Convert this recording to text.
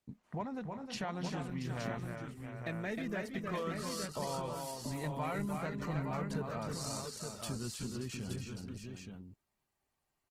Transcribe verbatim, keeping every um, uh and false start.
One of the, One of the challenges we have, and maybe that's because of the environment that promoted us to this position,